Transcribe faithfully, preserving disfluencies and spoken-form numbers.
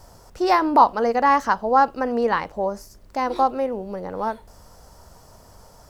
พี่แอมบอกมาเลยก็ได้ค่ะเพราะว่ามันมีหลายโพสต์แก้มก็ไม่รู้เหมือนกันว่า